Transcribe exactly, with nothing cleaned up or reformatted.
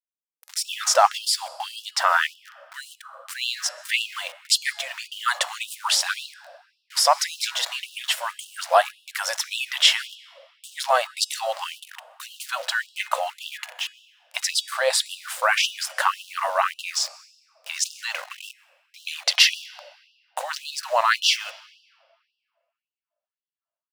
So you don't stop yourself all the time. Friends and family expect you to be on twenty-four seven. Sometimes you just need to reach for a Coors Light because it's made to chill. Coors Light is cold light, cold filter, and cold damage. It's as crispy and fresh as the Colorado Rockies. It is literally made to chill. Coors Light is the one I choose.